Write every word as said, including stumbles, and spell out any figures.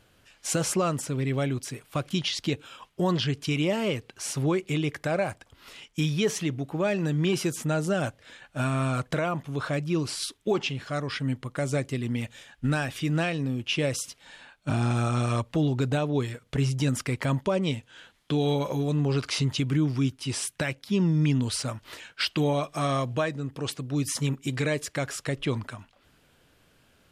Со сланцевой революцией фактически он же теряет свой электорат. И если буквально месяц назад э, Трамп выходил с очень хорошими показателями на финальную часть э, полугодовой президентской кампании, то он может к сентябрю выйти с таким минусом, что э, Байден просто будет с ним играть как с котенком.